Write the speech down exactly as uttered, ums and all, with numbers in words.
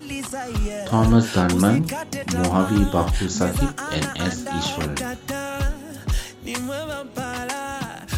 Thomas Dunman, Mohavi Bapu Sakib, and S. Ishwaran.